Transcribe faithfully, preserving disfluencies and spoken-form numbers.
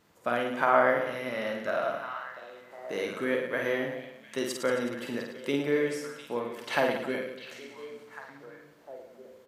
Finding power, and uh, the grip right here fits firmly between the fingers for tighter grip.